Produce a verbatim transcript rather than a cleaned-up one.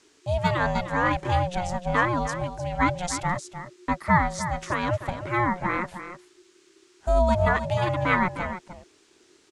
Even on the dry pages of Niles' Weekly Register occurs the triumphant paragraph, "Who would not be an American?"